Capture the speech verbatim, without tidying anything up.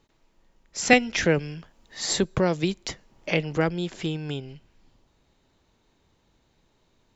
Centrum Supravit and Remifemin